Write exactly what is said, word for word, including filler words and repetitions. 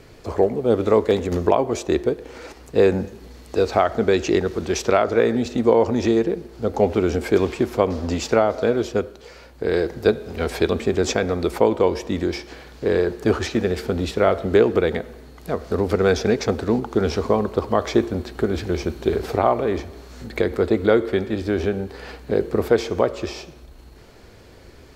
gronden. We hebben er ook eentje met blauwbandstippen. En dat haakt een beetje in op de straatrailings die we organiseren. Dan komt er dus een filmpje van die straat. Hè. Dus dat, uh, dat ja, filmpje, dat zijn dan de foto's die dus uh, de geschiedenis van die straat in beeld brengen. Nou, daar hoeven de mensen niks aan te doen. Kunnen ze gewoon op de gemak zittend, kunnen ze dus het uh, verhaal lezen. Kijk, wat ik leuk vind is dus een uh, professor Watjes.